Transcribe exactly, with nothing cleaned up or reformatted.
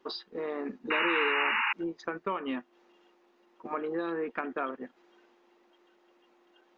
en Laredo y Santoña, comunidades de Cantabria.